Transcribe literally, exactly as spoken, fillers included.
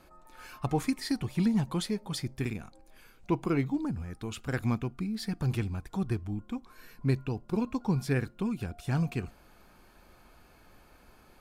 Αποφοίτησε το χίλια εννιακόσια είκοσι τρία. Το προηγούμενο έτος πραγματοποίησε επαγγελματικό ντεμπούτο με το πρώτο κοντσέρτο για πιάνο και